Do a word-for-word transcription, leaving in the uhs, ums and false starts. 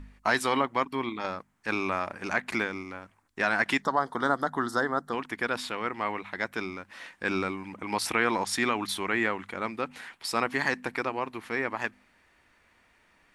عايز اقول لك برضو ال ال الاكل ال يعني اكيد طبعا كلنا بناكل زي ما انت قلت كده الشاورما والحاجات ال ال المصريه الاصيله والسوريه والكلام ده. بس انا في حته كده برضو فيا بحب